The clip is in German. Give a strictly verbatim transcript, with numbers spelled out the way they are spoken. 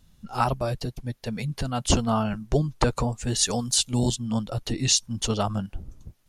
Arbeitet mit dem Internationalen Bund der Konfessionslosen und Atheisten zusammen.